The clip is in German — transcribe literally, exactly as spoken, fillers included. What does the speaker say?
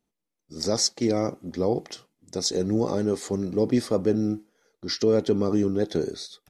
Saskia glaubt, dass er nur eine von Lobbyverbänden gesteuerte Marionette ist.